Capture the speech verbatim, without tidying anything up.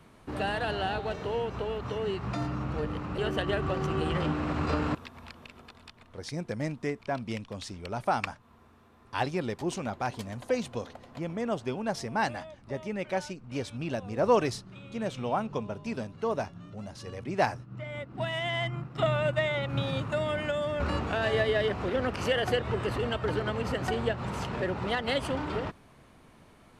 Cara al agua, todo, todo, todo, y pues yo salí a conseguir ahí. Recientemente también consiguió la fama. Alguien le puso una página en Facebook y en menos de una semana ya tiene casi diez mil admiradores, quienes lo han convertido en toda una celebridad. Te cuento de mi dolor. Ay, ay, ay, pues yo no quisiera ser porque soy una persona muy sencilla, pero me han hecho.